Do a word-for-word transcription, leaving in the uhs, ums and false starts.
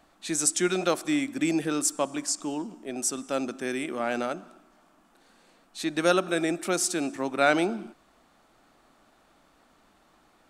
She's a student of the Green Hills Public School in Sultan Bathery, Wayanad. She developed an interest in programming